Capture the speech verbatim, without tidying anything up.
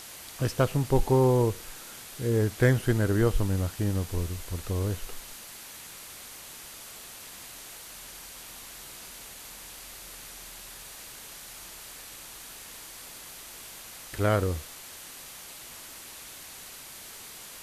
Estás un poco eh, tenso y nervioso, me imagino, por, por todo esto. Claro,